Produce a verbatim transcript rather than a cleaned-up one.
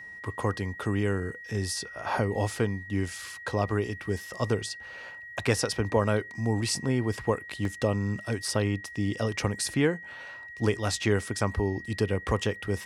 recording career is how often you've collaborated with others. I guess that's been borne out more recently with work you've done outside the electronic sphere. Late last year, for example, you did a project with